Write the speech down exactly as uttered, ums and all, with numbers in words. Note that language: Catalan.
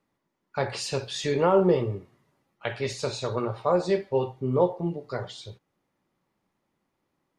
Excepcionalment, aquesta segona fase pot no convocar-se.